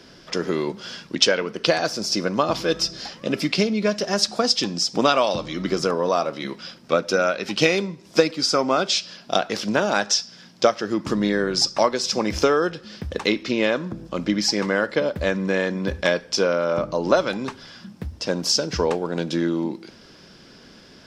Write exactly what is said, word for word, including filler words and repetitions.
Doctor Who. We chatted with the cast and Stephen Moffat, and if you came, you got to ask questions. Well, not all of you, because there were a lot of you, but uh, if you came, thank you so much. Uh, if not, Doctor Who premieres August twenty-third at eight p.m. on B B C America, and then at uh, eleven, ten Central, we're going to do